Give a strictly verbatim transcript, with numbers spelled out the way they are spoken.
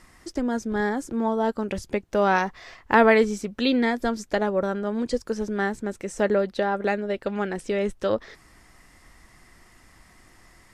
temas más, moda con respecto a, a varias disciplinas. Vamos a estar abordando muchas cosas más, más que solo yo hablando de cómo nació esto.